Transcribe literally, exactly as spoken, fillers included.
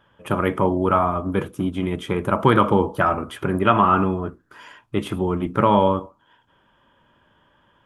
cioè avrei paura, vertigini, eccetera. Poi dopo, chiaro, ci prendi la mano e, e ci voli, però